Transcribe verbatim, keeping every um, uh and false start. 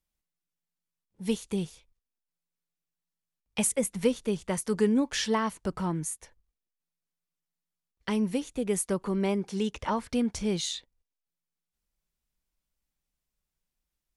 Wichtig. Es ist wichtig, dass du genug Schlaf bekommst. Ein wichtiges Dokument liegt auf dem Tisch.